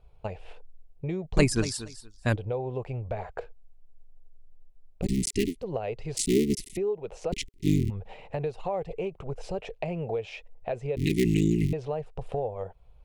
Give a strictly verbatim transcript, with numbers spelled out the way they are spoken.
life, new places, places, and no looking back. But instead of delight, his soul was filled with such gloom, and his heart ached with such anguish as he had never known in his life before.